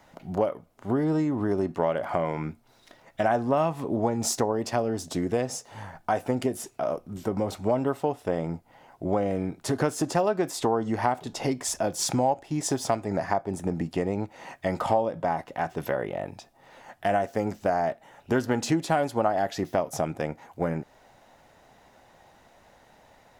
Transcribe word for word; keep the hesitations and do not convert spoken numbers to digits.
what really, really brought it home, and I love when storytellers do this. I think it's uh, the most wonderful thing when, because to, to tell a good story, you have to take a small piece of something that happens in the beginning and call it back at the very end. And I think that there's been two times when I actually felt something when